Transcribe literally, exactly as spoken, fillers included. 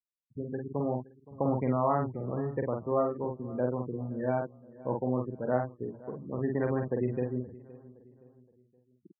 sientes como, como que no avanzo, no sé si te pasó algo similar con tu comunidad o cómo lo superaste, pues, no sé si tienes alguna experiencia así.